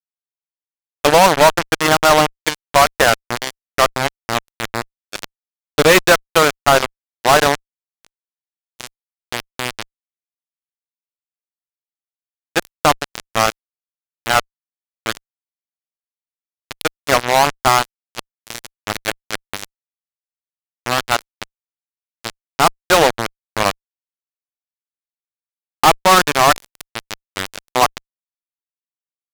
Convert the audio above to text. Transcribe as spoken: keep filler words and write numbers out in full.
Hello and welcome to the M L M podcast. Today's episode is titled Why Don't This is something that I have it took me a long time to learn how to not still over it. I've learned in art